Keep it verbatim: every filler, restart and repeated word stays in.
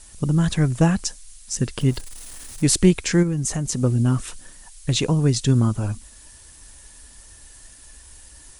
For the matter of that, said Kid, you speak true and sensible enough, as you always do, mother.